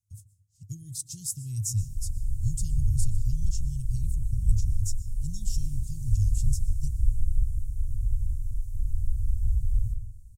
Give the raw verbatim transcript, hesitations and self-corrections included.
It works just the way it sounds. You tell Progressive how much you want to pay for car insurance, and they'll show you coverage options that...